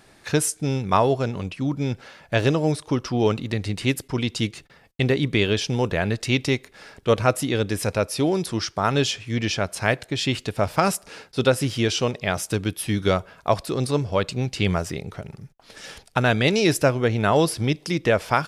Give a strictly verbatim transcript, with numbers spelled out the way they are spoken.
Christen, Mauren und Juden, Erinnerungskultur und Identitätspolitik in der iberischen Moderne tätig. Dort hat sie ihre Dissertation zu spanisch-jüdischer Zeitgeschichte verfasst, sodass Sie hier schon erste Bezüge auch zu unserem heutigen Thema sehen können. Anna Menny ist darüber hinaus Mitglied der Fach-